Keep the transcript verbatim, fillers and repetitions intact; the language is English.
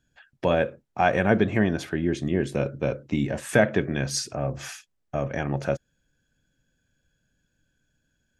But I, and I've been hearing this for years and years, that that the effectiveness of of animal testing